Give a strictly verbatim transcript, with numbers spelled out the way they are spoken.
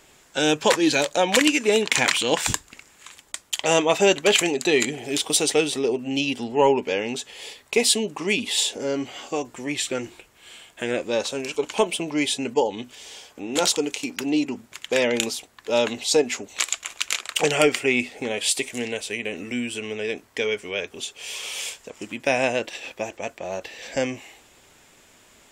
uh, pop these out. Um, when you get the end caps off, um, I've heard the best thing to do is, because there's loads of little needle roller bearings, get some grease. Um, oh, grease gun hanging up there. So I'm just going to pump some grease in the bottom, and that's going to keep the needle bearings um, central. And hopefully, you know, stick them in there so you don't lose them and they don't go everywhere, because that would be bad, bad, bad, bad. Um,